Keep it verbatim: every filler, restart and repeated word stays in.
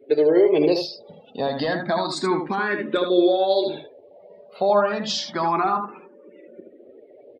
to the room, and this, yeah, again, pellet stove pipe, double-walled, four inch going up.